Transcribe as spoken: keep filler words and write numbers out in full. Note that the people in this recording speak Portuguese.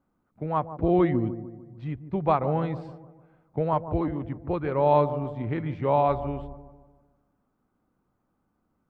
com apoio de tubarões, com apoio de poderosos, de religiosos,